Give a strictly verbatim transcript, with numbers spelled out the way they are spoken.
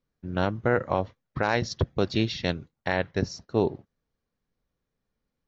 Number of prized possessions at the school.